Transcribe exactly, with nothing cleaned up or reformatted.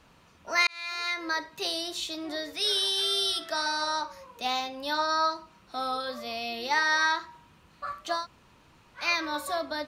Lamentations of Ezekiel, Daniel, Hosea, John, Amos, Obadiah.